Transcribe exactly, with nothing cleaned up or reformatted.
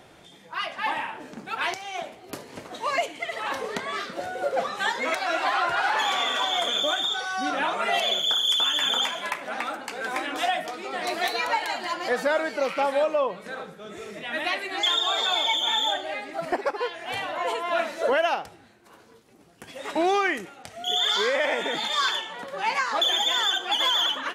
Ai, ai! Aí! Oi! Ese árbitro está bolo. Ese árbitro está bolo. Fuera. Uy. Bien. Fuera.